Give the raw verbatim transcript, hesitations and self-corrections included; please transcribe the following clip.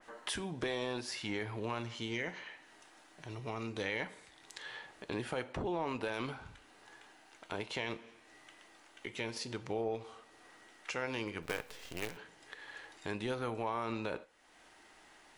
two bands here, one here and one there, and if I pull on them, I can you can see the ball turning a bit here, and the other one that